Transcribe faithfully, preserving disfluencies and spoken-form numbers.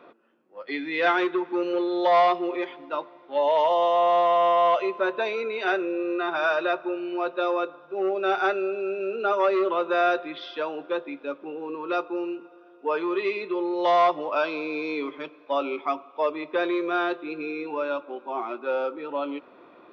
وإذ يعدكم الله إحدى الطائفتين أنها لكم وتودون أن غير ذات الشوكة تكون لكم ويريد الله أن يحق الحق بكلماته ويقطع دابر